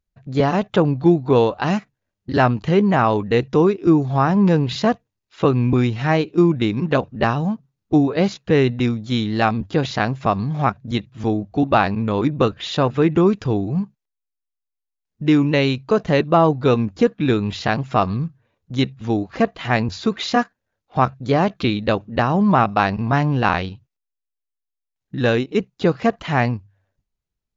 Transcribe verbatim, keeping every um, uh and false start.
giá trong Google Ads, làm thế nào để tối ưu hóa ngân sách, phần mười hai ưu điểm độc đáo, u ét pê điều gì làm cho sản phẩm hoặc dịch vụ của bạn nổi bật so với đối thủ. Điều này có thể bao gồm chất lượng sản phẩm, dịch vụ khách hàng xuất sắc, hoặc giá trị độc đáo mà bạn mang lại. Lợi ích cho khách hàng.